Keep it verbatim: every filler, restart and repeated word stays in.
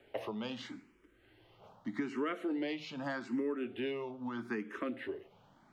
Reformation. Because Reformation has more to do with a country